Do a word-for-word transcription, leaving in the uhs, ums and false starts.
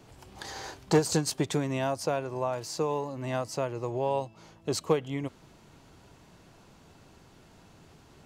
Distance between the outside of the live sole and the outside of the wall is quite uniform.